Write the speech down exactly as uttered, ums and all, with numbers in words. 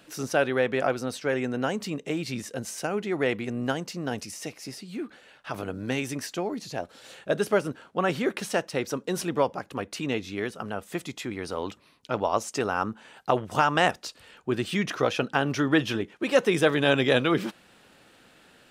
In Saudi Arabia. I was in Australia in the nineteen eighties and Saudi Arabia in nineteen ninety-six. You see, you have an amazing story to tell. Uh, this person, when I hear cassette tapes, I'm instantly brought back to my teenage years. I'm now fifty-two years old. I was, still am, a whamette with a huge crush on Andrew Ridgeley. We get these every now and again, don't we?